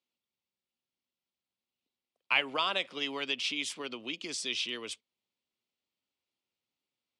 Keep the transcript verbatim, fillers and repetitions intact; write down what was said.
Ironically, where the Chiefs were the weakest this year was